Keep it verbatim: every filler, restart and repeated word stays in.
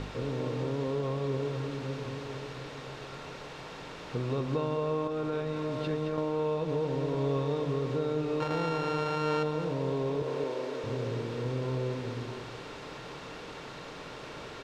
صلى الله عليك يا عبد الله